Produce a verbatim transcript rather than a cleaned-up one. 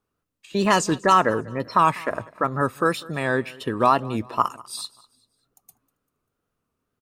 She has a daughter, Natasha, from her first marriage to Rodney Potts.